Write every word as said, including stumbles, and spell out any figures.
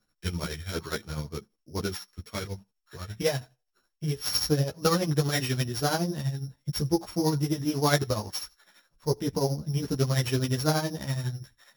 in my head right now, but what is the title? Vlade? Yeah, it's uh, Learning Domain-Driven Design, and it's a book for D D D white belts, for people new to domain-driven design and